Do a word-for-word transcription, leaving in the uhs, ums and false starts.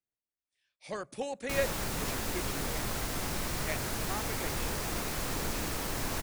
Her pulpit is her kitchen at the congregation.